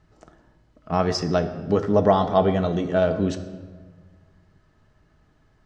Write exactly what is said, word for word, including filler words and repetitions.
Obviously, like with LeBron probably going to lead, uh, who's